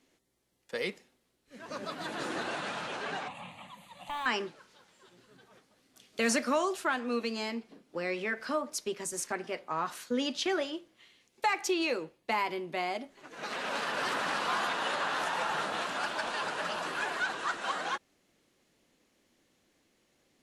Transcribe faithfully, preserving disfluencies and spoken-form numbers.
Faith? Fine. There's a cold front moving in. Wear your coats because it's going to get awfully chilly. Back to you, bad in bed.